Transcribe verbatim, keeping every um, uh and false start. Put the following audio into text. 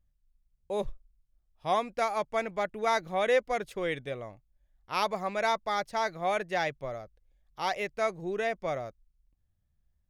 ओह, हम तँ अपन बटुआ घरे पर छोड़ि देलहुँ। आब हमरा पाछाँ घर जाय पड़त आ एतऽ घुरय पड़त।